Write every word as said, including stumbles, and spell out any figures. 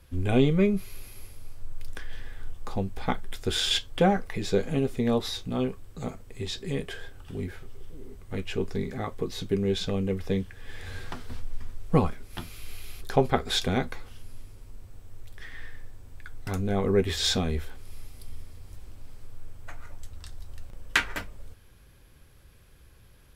Naming. Compact the stack. Is there anything else? No, that is it. We've made sure the outputs have been reassigned, everything. Right, compact the stack, and now we're ready to save.